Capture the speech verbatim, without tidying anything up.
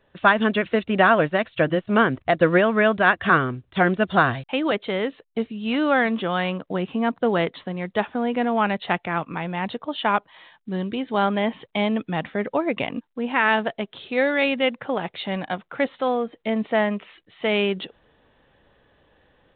five hundred fifty dollars extra this month at the real real dot com. Terms apply. Hey witches, if you are enjoying Waking Up the Witch, then you're definitely going to want to check out my magical shop, Moonbees Wellness in Medford, Oregon. We have a curated collection of crystals, incense, sage,